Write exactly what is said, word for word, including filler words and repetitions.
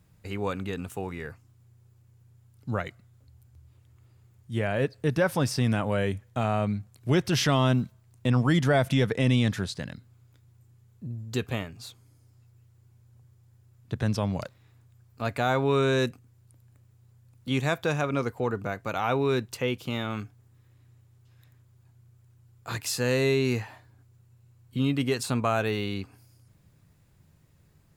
he wasn't getting the full year. Right. Yeah, it, it definitely seemed that way. Um, with Deshaun, in redraft, do you have any interest in him? Depends. Depends on what? Like I would, you'd have to have another quarterback, but I would take him, like say, you need to get somebody